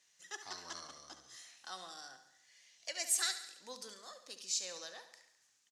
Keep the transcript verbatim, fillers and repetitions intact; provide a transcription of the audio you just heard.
Ama. Ama evet, sen buldun mu peki şey olarak?